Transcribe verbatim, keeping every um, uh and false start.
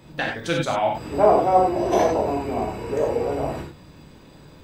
带个正着。你看我看到这个没有没有。